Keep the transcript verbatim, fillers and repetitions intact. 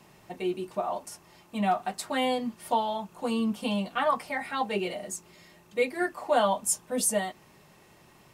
a baby quilt. You know, a twin, full, queen, king, I don't care how big it is. Bigger quilts present